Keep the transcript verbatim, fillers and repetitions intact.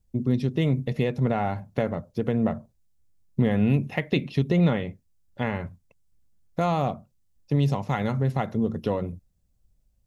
ปืนชูตติ้ง เอฟ พี เอส ธรรมดาแต่แบบจะเป็นแบบเหมือนแท็กติกชูตติ้งหน่อยอ่าก็จะมีสองฝ่ายเนาะเป็นฝ่ายตำรวจกับโจร